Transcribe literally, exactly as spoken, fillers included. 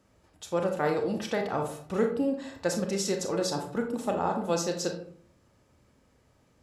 zwei oder drei Jahre umgestellt auf Brücken, dass wir das jetzt alles auf Brücken verladen, was jetzt